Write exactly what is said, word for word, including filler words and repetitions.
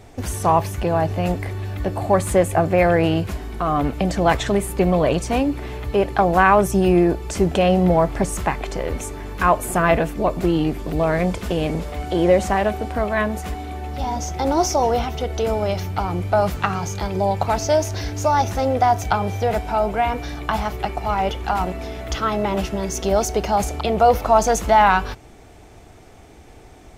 Soft skill, I think the courses are very um, intellectually stimulating. It allows you to gain more perspectives outside of what we've learned in either side of the programs. Yes, and also we have to deal with um, both arts and law courses. So I think that um, through the program I have acquired um, time management skills, because in both courses there are